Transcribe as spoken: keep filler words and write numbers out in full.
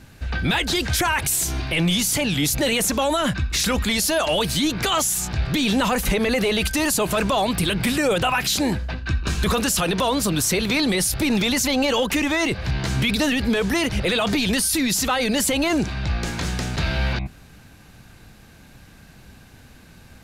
Magic Tracks! En ny selvlysende racerbane. Slukk lyset og gi gass! Bilene har fem L E D-lykter som får banen til å gløde av action. Du kan designe banen som du selv vil med spinnville svinger og kurver. Bygg den rundt møbler, eller la bilene suse i vei under sengen.